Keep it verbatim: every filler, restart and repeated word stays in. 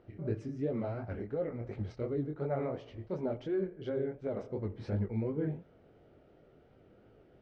Decyzja ma rygor natychmiastowej wykonalności. To znaczy, że zaraz po podpisaniu umowy